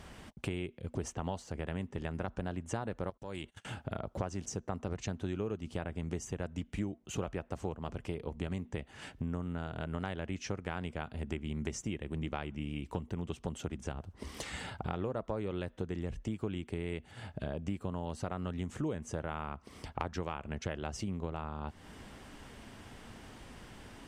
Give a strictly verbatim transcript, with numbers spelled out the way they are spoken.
che questa mossa chiaramente li andrà a penalizzare, però poi eh, quasi il settanta per cento di loro dichiara che investirà di più sulla piattaforma, perché ovviamente non, non hai la reach organica e devi investire, quindi vai di contenuto sponsorizzato. Allora poi ho letto degli articoli che eh, dicono saranno gli influencer a, a giovarne, cioè la singola